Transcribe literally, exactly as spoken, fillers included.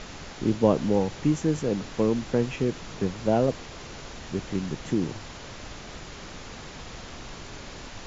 We bought more pieces and firm friendship developed between the two.